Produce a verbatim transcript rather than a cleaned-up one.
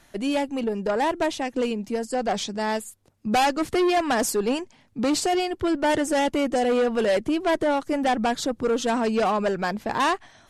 یک میلیون دلار به شکل امتیاز داده شده است. با گفته مسئولین بیشتر این پول بر رضایت اداره ولایتی و دقیقاً در بخش پروژه های عامل منفعه